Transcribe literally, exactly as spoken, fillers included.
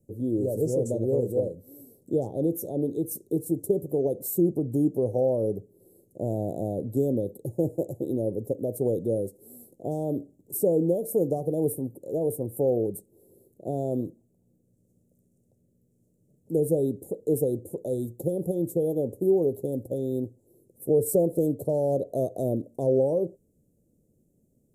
views. Yeah, this looks really good. Yeah, and it's, I mean, it's it's your typical, like, super duper hard uh, uh, gimmick, you know, but th- that's the way it goes. Um, so next on the docket, that was from that was from Folds. Um, there's a there's a a campaign trailer, a pre-order campaign for something called uh, um, Alark.